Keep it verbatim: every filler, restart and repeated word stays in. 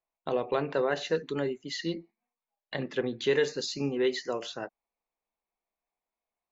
A la planta baixa d'un edifici entre mitgeres de cinc nivells d'alçat.